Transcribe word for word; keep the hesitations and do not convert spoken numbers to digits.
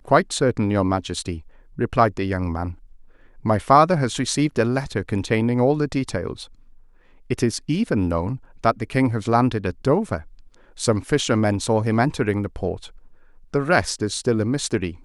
"Quite certain, your Majesty," replied the young man. "My father has received a letter containing all the details. It is even known that the king has landed at Dover. Some fishermen saw him entering the port. The rest is still a mystery."